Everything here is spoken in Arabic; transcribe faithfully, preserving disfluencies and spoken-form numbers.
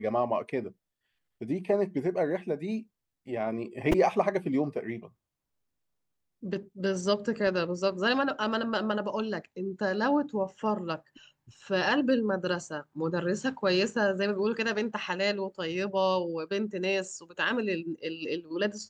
جماعه مع كده. فدي كانت بتبقى الرحله دي يعني هي احلى حاجه في اليوم تقريبا. بت- بالظبط كده، بالظبط زي ما انا ما انا ما انا بقول لك، انت لو اتوفر لك في قلب المدرسه مدرسه كويسه زي ما بيقولوا كده، بنت حلال وطيبه وبنت ناس، وبتعامل ال- ال- الولاد